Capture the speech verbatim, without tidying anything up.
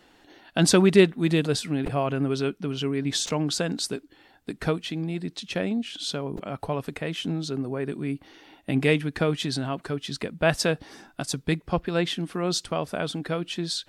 And so we did we did listen really hard, and there was a there was a really strong sense that, that coaching needed to change. So our qualifications and the way that we engage with coaches and help coaches get better, that's a big population for us, twelve thousand coaches.